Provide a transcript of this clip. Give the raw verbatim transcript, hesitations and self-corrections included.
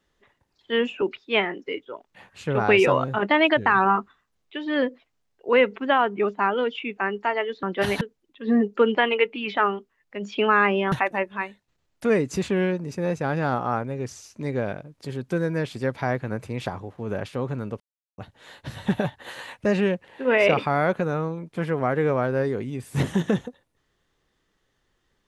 吃薯片这种就会有呃，但那个打了就是我也不知道有啥乐趣，反正大家就想就那就是蹲在那个地上跟青蛙一样拍拍拍。对，其实你现在想想啊，那个那个就是蹲在那使劲拍，可能挺傻乎乎的，手可能都了，但是小孩可能就是玩这个玩的有意思。